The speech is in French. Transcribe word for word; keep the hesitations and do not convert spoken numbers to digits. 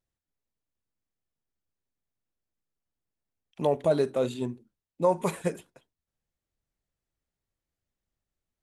Non, pas les tagines. Non, pas...